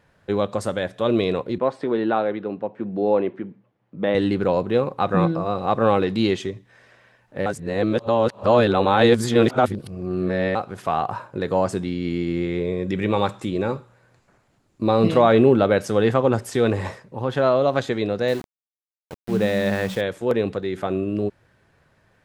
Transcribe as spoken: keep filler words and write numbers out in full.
di qualcosa aperto, almeno i posti quelli là, capito, un po' più buoni, più belli proprio, aprono, Mm. eh, aprono alle dieci. E e la mai fa le cose di, di prima mattina, ma non Sì. trovavi nulla, perso, volevi fare colazione, o, ce la, o la facevi in hotel, oppure cioè, fuori non potevi fare nulla.